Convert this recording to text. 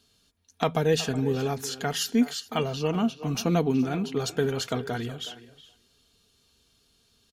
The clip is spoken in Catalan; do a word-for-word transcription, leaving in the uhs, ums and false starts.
Apareixen modelats càrstics a les zones on són abundants les pedres calcàries.